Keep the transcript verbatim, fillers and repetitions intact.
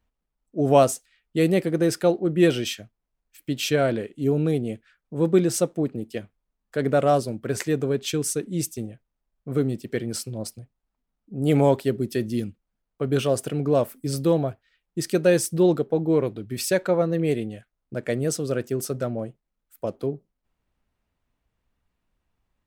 У вас я некогда искал убежище. В печали и унынии вы были сопутники. Когда разум преследовать чился истине, вы мне теперь несносны. Не мог я быть один. Побежал стремглав из дома и, скидаясь долго по городу, без всякого намерения, наконец возвратился домой, в поту